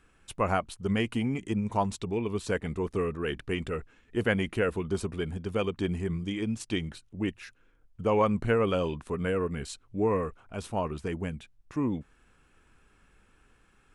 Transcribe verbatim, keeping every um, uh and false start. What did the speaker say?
Perhaps the making, in Constable, of a second or third-rate painter, if any careful discipline had developed in him the instincts which, though unparalleled for narrowness, were, as far as they went, true.